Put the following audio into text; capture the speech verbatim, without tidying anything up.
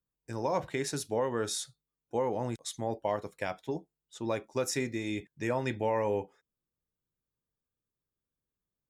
In a lot of cases, borrowers borrow only a small part of capital. So like, let's say they, they only borrow